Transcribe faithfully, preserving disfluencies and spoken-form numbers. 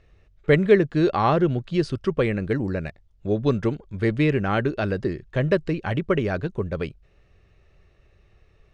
பெண்களுக்கு ஆறு முக்கிய சுற்றுப்பயணங்கள் உள்ளன, ஒவ்வொன்றும் வெவ்வேறு நாடு அல்லது கண்டத்தை அடிப்படையாகக் கொண்டவை.